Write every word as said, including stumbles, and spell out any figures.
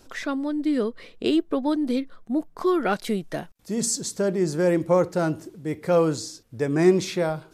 সম্বন্ধীয় এই প্রবন্ধের মুখ্য রচয়িতা। This study is very important because dementia